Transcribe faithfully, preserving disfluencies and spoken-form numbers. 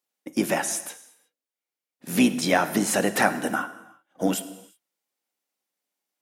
i väst. Vidja visade tänderna. Hon